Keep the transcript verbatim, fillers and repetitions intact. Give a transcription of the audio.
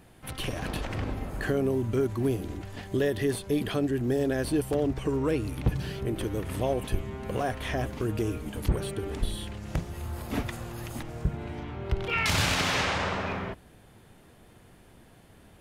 Cat, Colonel Burgwin, led his eight hundred men as if on parade into the vaulted Black Hat Brigade of Westerners.